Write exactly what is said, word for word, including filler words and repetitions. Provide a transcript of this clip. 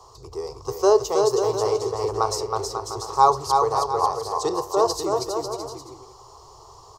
to be doing. The third change that he made and made a massive, massive, was how he spread out bread. So in the first two weeks,